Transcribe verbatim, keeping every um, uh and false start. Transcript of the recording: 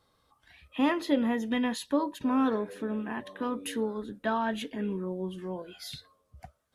Hanson has been a spokesmodel for Matco Tools, Dodge and Rolls-Royce.